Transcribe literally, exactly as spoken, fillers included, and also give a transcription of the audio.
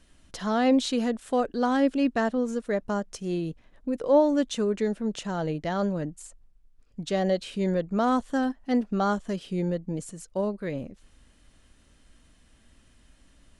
Times she had fought lively battles of repartee with all the children from Charlie downwards. Janet humoured Martha, and Martha humoured Missus Orgreave.